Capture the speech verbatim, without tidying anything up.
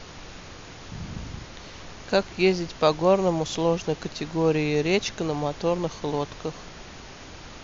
как ездить по горному сложной категории речка на моторных лодках